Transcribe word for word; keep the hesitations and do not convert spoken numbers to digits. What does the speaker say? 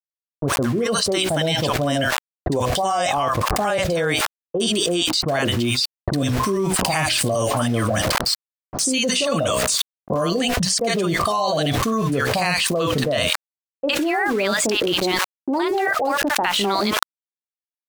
with the Real Estate Financial Planner to apply our proprietary eighty-eight strategies to improve cash flow on your rentals. See the show notes or a link to schedule your call and improve your cash flow today. If you're a real estate agent, lender, or professional in